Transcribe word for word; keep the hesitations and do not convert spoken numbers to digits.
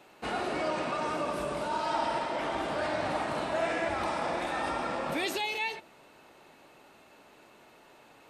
Wir zijn